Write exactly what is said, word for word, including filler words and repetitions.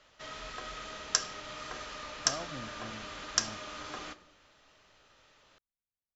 Ah, ouais, ouais, ouais.